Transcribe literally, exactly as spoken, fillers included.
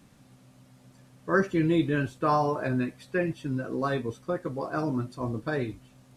First, you need to install an extension that labels clickable elements on the page.